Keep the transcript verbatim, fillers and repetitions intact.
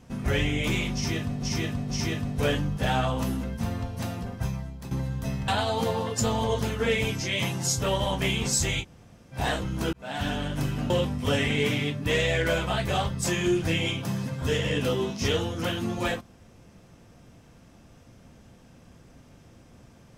Great ship, ship, ship went down. Out of the raging stormy sea, and the band played, nearer I got to thee. Little children wept.